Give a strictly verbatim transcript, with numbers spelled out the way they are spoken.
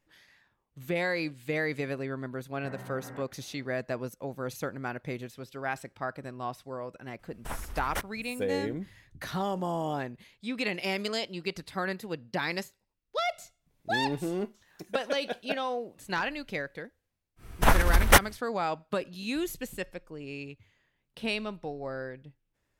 very, very vividly remembers one of the first books that she read that was over a certain amount of pages was Jurassic Park and then Lost World, and I couldn't stop reading Same. them. Come on. You get an amulet and you get to turn into a dinosaur. What? What? Mm-hmm. But like, you know, it's not a new character. It's been around in comics for a while, but you specifically came aboard